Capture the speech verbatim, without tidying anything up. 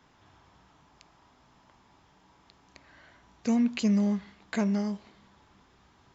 дом кино канал